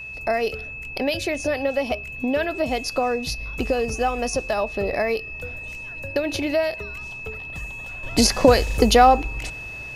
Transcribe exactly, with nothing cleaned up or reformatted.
All right, and make sure it's not none of the none of the head scarves because that'll mess up the outfit. All right, don't you do that? Just quit the job.